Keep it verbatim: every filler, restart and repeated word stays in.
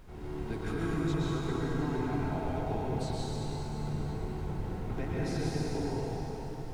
The crew was a perfect line of boats. Bend